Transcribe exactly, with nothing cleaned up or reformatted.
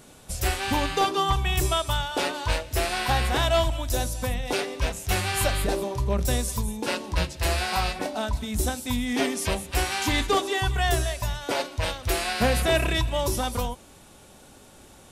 Junto con mi mamá pasaron muchas penas, Santiago Cortés tú, a ti Santizo, si tú siempre le cantas este ritmo sabroso.